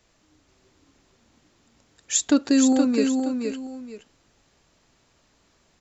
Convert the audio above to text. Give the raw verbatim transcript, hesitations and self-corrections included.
что ты умер